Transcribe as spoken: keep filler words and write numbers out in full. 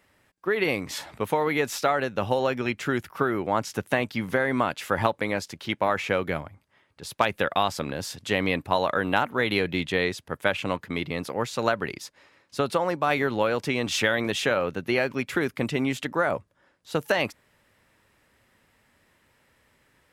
Greetings. Before we get started, the Whole Ugly Truth crew wants to thank you very much for helping us to keep our show going. Despite their awesomeness, Jamie and Paula are not radio D Js, professional comedians, or celebrities. So it's only by your loyalty and sharing the show that The Ugly Truth continues to grow. So thanks.